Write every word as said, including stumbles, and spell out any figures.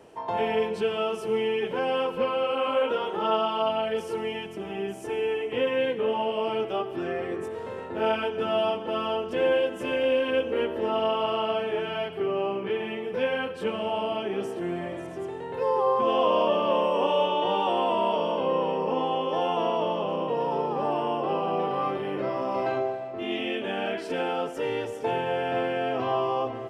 Angels we have heard on high, sweetly singing o'er the plains, and the mountains in reply, echoing their joyous strains. Gloria in excelsis Deo.